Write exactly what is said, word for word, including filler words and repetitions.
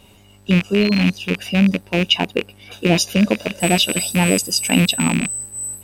Incluye una introducción de Paul Chadwick y las cinco portadas originales de Strange Armor.